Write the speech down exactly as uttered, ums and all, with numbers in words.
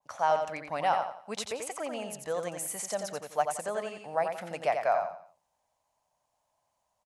Cloud three point oh, which basically means building systems with flexibility right from the get-go.